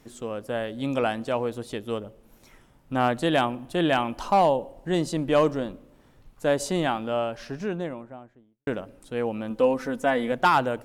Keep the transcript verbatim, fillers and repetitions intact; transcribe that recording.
所在英格兰教会所写作的。那这两这两套任性标准，在信仰的实质内容上是一致的，所以我们都是在一个大的